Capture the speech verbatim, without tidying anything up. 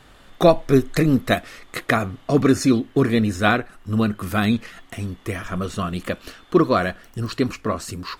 COP trinta, que cabe ao Brasil organizar no ano que vem em terra amazónica. Por agora, e nos tempos próximos,